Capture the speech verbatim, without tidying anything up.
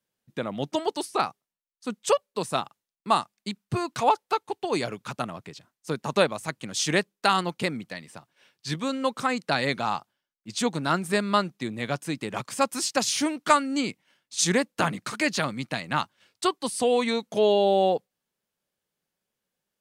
ってのはもともとさ、それちょっとさ、まあ一風変わったことをやる方なわけじゃん。それ例えばさっきのシュレッダーの件みたいにさ、自分の描いた絵がいちおくなんぜんまんっていう値がついて落札した瞬間にシュレッダーにかけちゃうみたいな、ちょっとそういうこう